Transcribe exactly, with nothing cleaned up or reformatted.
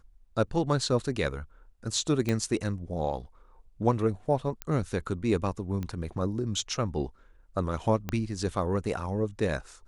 I pulled myself together and stood against the end wall, wondering what on earth there could be about the room to make my limbs tremble and my heart beat as if I were at the hour of death.